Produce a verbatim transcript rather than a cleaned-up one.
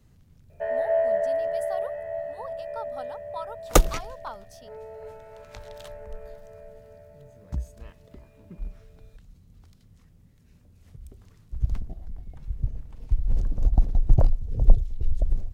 ମୋ ପୁଞ୍ଜିନିବେଶରୁ ମୁଁ ଏକ ଭଲ ପରୋକ୍ଷ ଆୟ ପାଉଛି।